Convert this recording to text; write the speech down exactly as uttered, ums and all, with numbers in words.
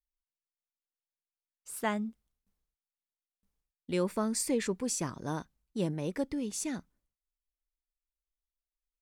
三，刘芳岁数不小了，也没个对象。